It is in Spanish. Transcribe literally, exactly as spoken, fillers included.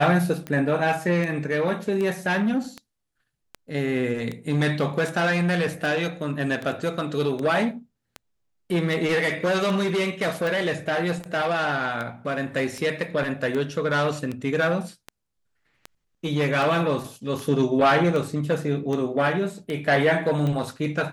en su esplendor hace entre ocho y diez años. Eh, y me tocó estar ahí en el estadio con, en el partido contra Uruguay. Y, me, y recuerdo muy bien que afuera del estadio estaba a cuarenta y siete, cuarenta y ocho grados centígrados. Y llegaban los, los uruguayos, los hinchas uruguayos, y caían como mosquitas